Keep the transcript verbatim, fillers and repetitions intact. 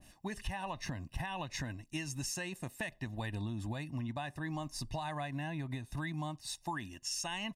with Calitrin. Calitrin is the safe, effective way to lose weight. When you buy three months supply right now, you'll get three months free. It's scientific.